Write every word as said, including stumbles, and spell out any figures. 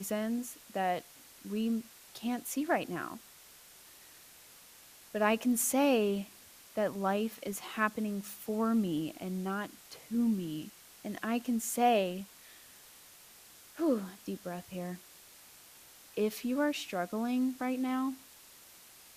reasons that we can't see right now. But I can say that life is happening for me and not to me. And I can say, whew, deep breath here. If you are struggling right now,